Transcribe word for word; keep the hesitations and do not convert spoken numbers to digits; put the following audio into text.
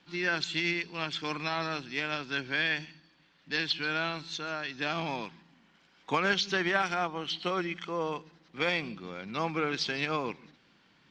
Así unas jornadas llenas de fe, de esperanza y de amor. Con este viaje apostólico vengo en nombre del Señor